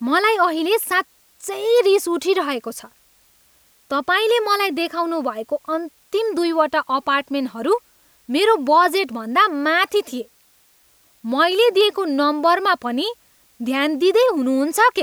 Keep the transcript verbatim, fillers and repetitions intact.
मलाई अहिले साँच्चै रिस उठिरहेको छ। तपाईँले मलाई देखाउनुभएको अन्तिम दुईवटा अपार्टमेन्टहरू मेरो बजेटभन्दा माथि थिए। मैले दिएको नम्बरमा पनि ध्यान दिँदै हुनुहुन्छ के?